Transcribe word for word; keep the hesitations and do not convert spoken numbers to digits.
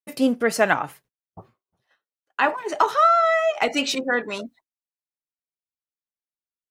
fifteen percent off. I want to, oh, hi. I think she heard me.